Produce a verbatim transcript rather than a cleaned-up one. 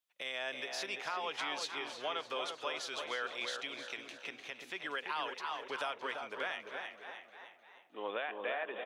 And, and City College, City College is, is one of those places, places where a student can, can, can, can figure it out without breaking the bank. Well, that, that is